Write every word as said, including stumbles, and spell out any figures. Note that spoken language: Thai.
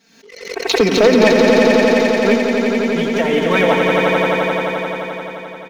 ตื่นเต้นเลยเฮ้ยดีใจด้วยว่ะ